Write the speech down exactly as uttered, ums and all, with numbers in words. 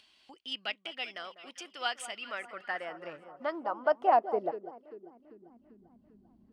ಈ ಬಟ್ಟೆಗಳನ್ನ ಉಚಿತವಾಗಿ ಸರಿ ಮಾಡ್ಕೊಡ್ತಾರೆ ಅಂದ್ರೆ ನಂಗೆ ನಂಬಕ್ಕೆ ಆಗ್ತಿಲ್ಲ.